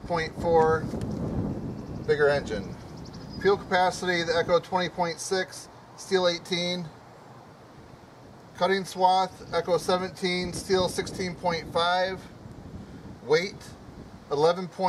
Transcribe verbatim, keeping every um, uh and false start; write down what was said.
point four, bigger engine. Fuel capacity, the Echo twenty point six, steel eighteen. Cutting swath, Echo seventeen, steel sixteen point five. Weight, eleven point